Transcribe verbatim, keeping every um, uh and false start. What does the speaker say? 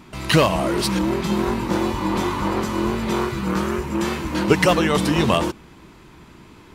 Cars. The Caballeros de Yuma.